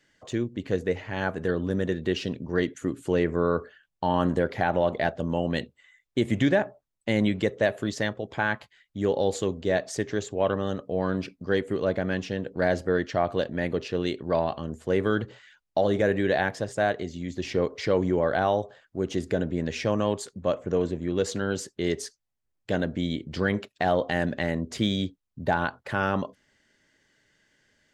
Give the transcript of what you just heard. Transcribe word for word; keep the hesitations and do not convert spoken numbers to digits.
to, because they have their limited edition grapefruit flavor on their catalog at the moment. If you do that and you get that free sample pack, you'll also get citrus, watermelon, orange, grapefruit, like I mentioned, raspberry, chocolate, mango chili, raw, unflavored. All you got to do to access that is use the show, show U R L, which is going to be in the show notes. But for those of you listeners, it's going to be drink L M N T dot com